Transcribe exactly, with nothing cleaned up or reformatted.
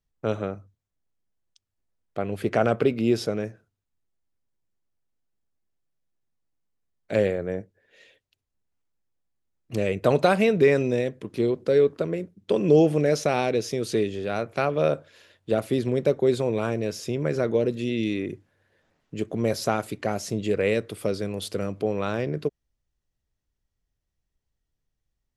Aham. Pra não ficar na preguiça, né? É, né? É, então tá rendendo, né? Porque eu, ta- eu também tô novo nessa área, assim, ou seja, já tava, já fiz muita coisa online assim, mas agora de, de começar a ficar assim direto, fazendo uns trampos online, tô